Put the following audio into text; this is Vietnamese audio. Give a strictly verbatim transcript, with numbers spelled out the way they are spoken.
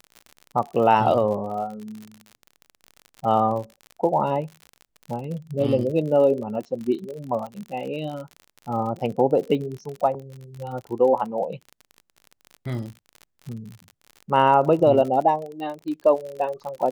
hoặc là ừ. ở uh, quốc ngoại. Đấy, đây ừ. là những cái nơi mà nó chuẩn bị những mở những cái uh, thành phố vệ tinh xung quanh uh, thủ đô Hà Nội. Ừ. Ừ. Mà bây giờ ừ. là nó đang đang thi công, đang trong quá